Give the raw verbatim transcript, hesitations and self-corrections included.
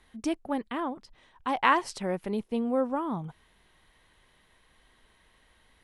Dick went out. I asked her if anything were wrong.